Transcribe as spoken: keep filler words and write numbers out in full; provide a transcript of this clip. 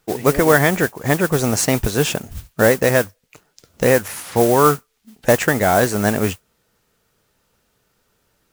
Look at where Hendrick Hendrick was in the same position, right? They had they had four veteran guys, and then it was